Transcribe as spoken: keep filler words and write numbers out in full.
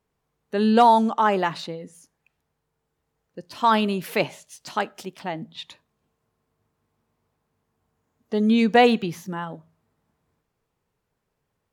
The long eyelashes, the tiny fists tightly clenched. The new baby smell.